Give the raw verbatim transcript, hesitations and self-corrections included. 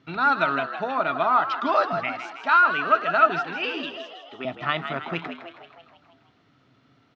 Another report of Arch. Goodness, golly, look at those knees. Do we have time for a quick...